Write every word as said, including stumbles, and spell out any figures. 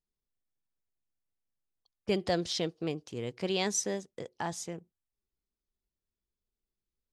Tentamos sempre mentir. A criança, eh, há sempre.